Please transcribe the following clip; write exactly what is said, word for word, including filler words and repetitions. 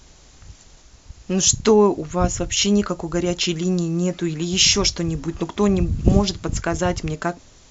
ну что у вас вообще никакой горячей линии нету или еще что нибудь ну кто не может подсказать мне как